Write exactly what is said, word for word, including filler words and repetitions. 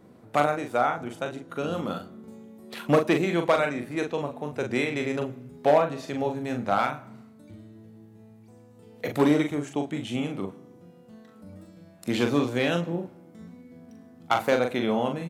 paralisado, está de cama. Uma terrível paralisia toma conta dele, ele não pode se movimentar. É por ele que eu estou pedindo. E Jesus, vendo a fé daquele homem,